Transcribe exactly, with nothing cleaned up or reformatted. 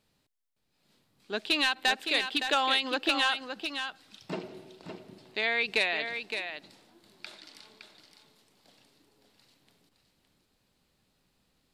Looking up, that's looking good. Up, Keep that's going, good. Keep looking going, up. Looking up. Very good. Very good.